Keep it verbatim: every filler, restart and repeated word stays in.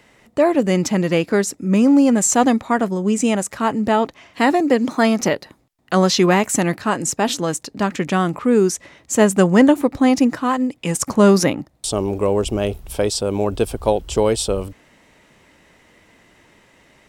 A third of the intended acres, mainly in the southern part of Louisiana's Cotton Belt, haven't been planted. L S U Ag Center cotton specialist Doctor John Cruz says the window for planting cotton is closing. Some growers may face a more difficult choice of